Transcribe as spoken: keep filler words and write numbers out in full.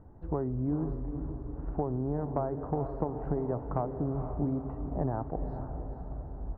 were used for nearby coastal trade of cotton, wheat, and apples.